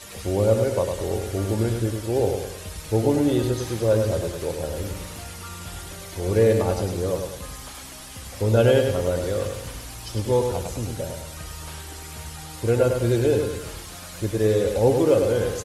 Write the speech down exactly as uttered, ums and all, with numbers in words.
구원함을 받고 복음을 들고 복음을 위해서 수고한 자들 또한 돌에 맞으며 고난을 당하며 죽어갔습니다. 그러나 그들은 그들의 억울함을